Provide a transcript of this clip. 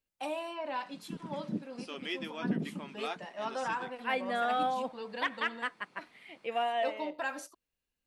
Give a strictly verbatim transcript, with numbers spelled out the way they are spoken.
Era, e tinha um outro pirulito so que tinha um formato de chupeta. Eu adorava aquele Ai, negócio, era não. ridículo, eu grandona. Eu, eu comprava